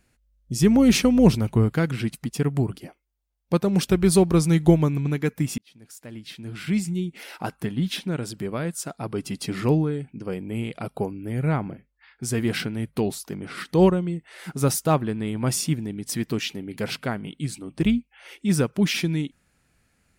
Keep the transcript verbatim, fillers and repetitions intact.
Зимой еще можно кое-как жить в Петербурге, потому что безобразный гомон многотысячных столичных жизней отлично разбивается об эти тяжелые двойные оконные рамы, завешенные толстыми шторами, заставленные массивными цветочными горшками изнутри и запущенные